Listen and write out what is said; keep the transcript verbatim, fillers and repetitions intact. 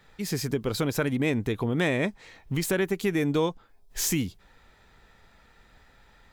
se siete persone sane di mente come me, vi starete chiedendo sì.